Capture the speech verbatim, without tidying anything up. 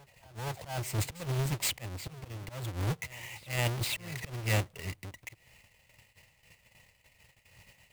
a low-class system, but it is expensive, but it does work, and Syria's going to get